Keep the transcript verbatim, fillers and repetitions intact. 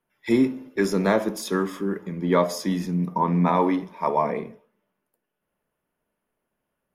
He is an avid surfer in the off-season on Maui, Hawaii.